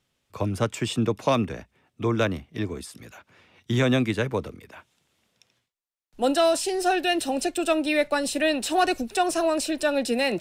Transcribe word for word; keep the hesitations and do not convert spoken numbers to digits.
검사 출신도 포함돼 논란이 일고 있습니다. 이현영 기자의 보도입니다. 먼저 신설된 정책조정기획관실은 청와대 국정상황실장을 지낸